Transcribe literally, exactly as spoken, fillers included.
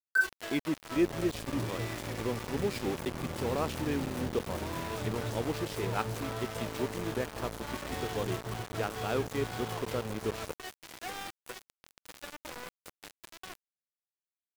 এটি ধীরে ধীরে শুরু হয় এবং ক্রমশ একটি চড়া সুরে উন্নীত হয় এবং অবশেষে রাগটি একটি জটিল ব্যাখ্যা প্রতিষ্ঠিত করে যা গায়কের দক্ষতার নিদর্শন।